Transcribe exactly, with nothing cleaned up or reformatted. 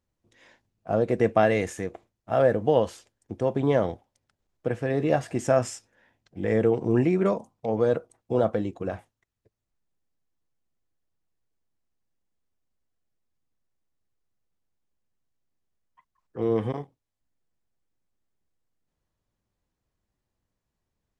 A ver qué te parece. A ver, vos, en tu opinión, ¿preferirías quizás leer un, un libro o ver una película? Ujú.